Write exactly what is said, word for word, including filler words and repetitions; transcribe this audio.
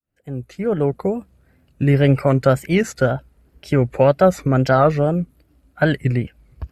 En tiu loko li renkontas Ester, kiu portas manĝaĵon al ili.